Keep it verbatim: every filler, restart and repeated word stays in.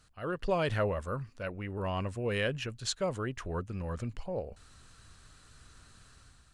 I replied, however, that we were on a voyage of discovery toward the Northern Pole.